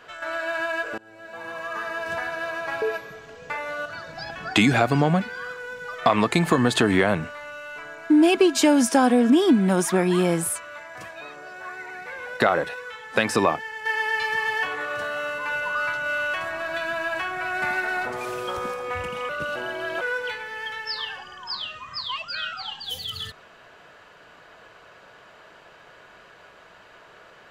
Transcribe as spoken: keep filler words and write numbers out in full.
Do you have a moment? I'm looking for Mister Yuan. Maybe Joe's daughter Lin knows where he is. Got it. Thanks a lot.